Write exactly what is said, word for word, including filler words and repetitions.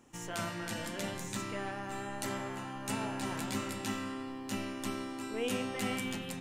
summer sky. We may